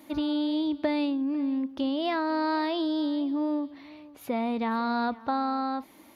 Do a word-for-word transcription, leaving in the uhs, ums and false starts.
री बन के आई हूँ सरापा